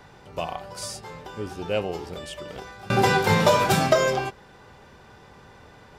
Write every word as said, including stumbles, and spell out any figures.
box. It was the devil's instrument.